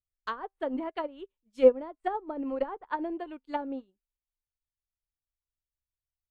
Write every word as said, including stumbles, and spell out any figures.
आज संध्याकाळी जेवणाचा मनमुराद आनंद लुटला मी.